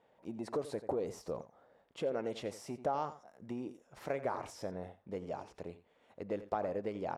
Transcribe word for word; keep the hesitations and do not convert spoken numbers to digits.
Il discorso è questo: c'è una necessità di fregarsene degli altri e del parere degli altri.